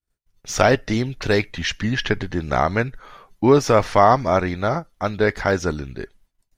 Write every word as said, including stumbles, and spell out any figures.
Seitdem trägt die Spielstätte den Namen "Ursa Farm Arena" an der Kaiserlinde.